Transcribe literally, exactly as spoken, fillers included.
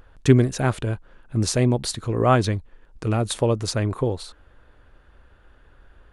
Two minutes after, and the same obstacle arising, the lads followed the same course.